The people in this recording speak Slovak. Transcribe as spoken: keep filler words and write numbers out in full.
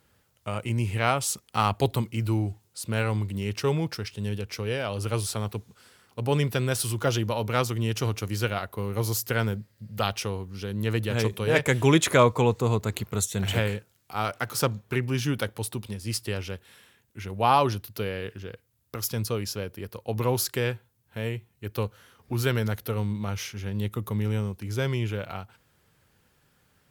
uh, iných rás a potom idú smerom k niečomu, čo ešte nevedia, čo je, ale zrazu sa na to... Lebo on im ten Nessus ukáže iba obrázok niečoho, čo vyzerá ako rozostrené dačo, že nevedia, hej, čo to je. Nejaká gulička okolo toho, taký prstenček. Hej, a ako sa približujú, tak postupne zistia, že, že wow, že toto je že prstencový svet. Je to obrovské, hej, je to územie, na ktorom máš že niekoľko miliónov tých zemí, že a